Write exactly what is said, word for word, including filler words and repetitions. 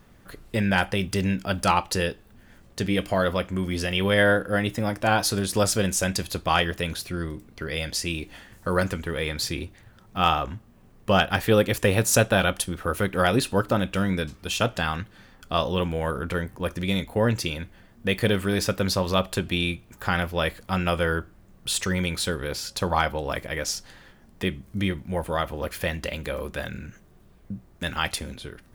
in that they didn't adopt it to be a part of like Movies Anywhere or anything like that. So there's less of an incentive to buy your things through through A M C or rent them through A M C. Um, but I feel like if they had set that up to be perfect, or at least worked on it during the, the shutdown uh, a little more, or during like the beginning of quarantine, they could have really set themselves up to be kind of like another streaming service to rival, like, I guess they'd be more of a rival like Fandango than than iTunes or